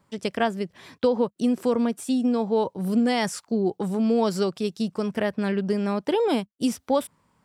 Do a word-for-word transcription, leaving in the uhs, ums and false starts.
якраз від того інформаційного внеску в мозок, який конкретна людина отримує, і спосіб